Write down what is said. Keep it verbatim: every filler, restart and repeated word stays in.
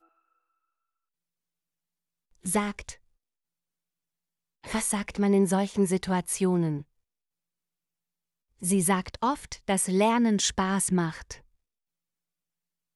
Sagt. Was sagt man in solchen Situationen? Sie sagt oft, dass Lernen Spaß macht.